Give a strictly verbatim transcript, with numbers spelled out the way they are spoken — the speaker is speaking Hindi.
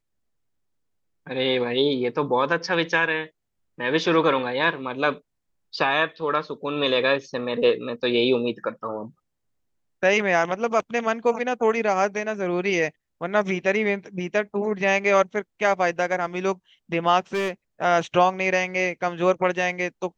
अरे भाई, ये तो बहुत अच्छा विचार है। मैं भी शुरू करूंगा यार, मतलब शायद थोड़ा सुकून मिलेगा इससे मेरे, मैं तो यही उम्मीद करता हूँ। सही में यार, मतलब अपने मन को भी ना थोड़ी राहत देना जरूरी है। वरना भीतर ही भीतर टूट जाएंगे और फिर क्या फायदा अगर हम ही लोग दिमाग से स्ट्रांग नहीं रहेंगे, कमजोर पड़ जाएंगे तो